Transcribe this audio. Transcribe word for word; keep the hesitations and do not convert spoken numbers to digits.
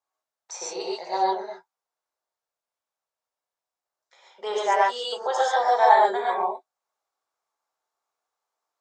Sí, es la luna. Desde aquí tú puedes observar la luna, ¿no?